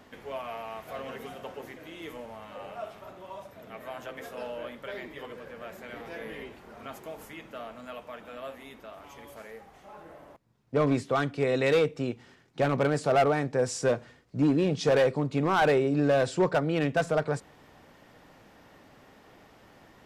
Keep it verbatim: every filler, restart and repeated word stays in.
Qua a fare un risultato positivo, ma avevamo già messo in preventivo che poteva essere anche una sconfitta, non è la parità della vita, ci rifaremo. Abbiamo visto anche le reti che hanno permesso alla Ruentes di vincere e continuare il suo cammino in testa alla classifica.